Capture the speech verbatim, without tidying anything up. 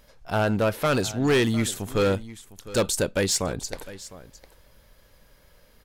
and I found it's really useful for dubstep bass lines.